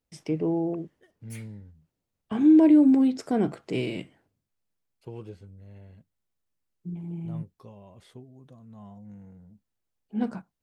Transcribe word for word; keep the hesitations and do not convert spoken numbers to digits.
ですけど、うん。あんまり思いつかなくて、そうですね。なねんか、そうだな。うん。なんか、